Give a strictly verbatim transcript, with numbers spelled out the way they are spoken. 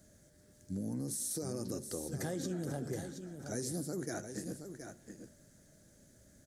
ものすごい腹立った。怪人の作や。怪人の作や。怪人の作や。